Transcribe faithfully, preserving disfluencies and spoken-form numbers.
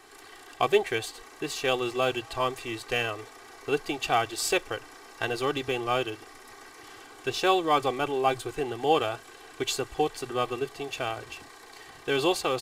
Of interest, this shell is loaded time fuse down. The lifting charge is separate and has already been loaded. The shell rides on metal lugs within the mortar, which supports it above the lifting charge. There is also a